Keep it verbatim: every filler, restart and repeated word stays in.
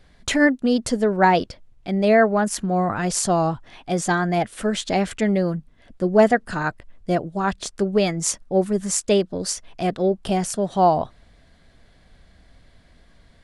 turned me to the right, and there once more I saw, as on that first afternoon, the weathercock that watched the winds over the stables at Oldcastle Hall.